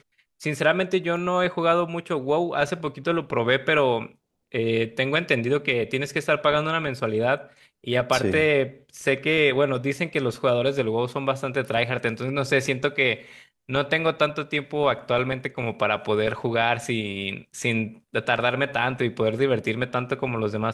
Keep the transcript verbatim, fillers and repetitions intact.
Sinceramente, yo no he jugado mucho WoW. Hace poquito lo probé, pero eh, tengo entendido que tienes que estar pagando una mensualidad. Y Sí. aparte, sé que, bueno, dicen que los jugadores del WoW son bastante tryhard. Entonces, no sé, siento que no tengo tanto tiempo actualmente como para poder jugar sin, sin tardarme tanto y poder divertirme tanto como los demás.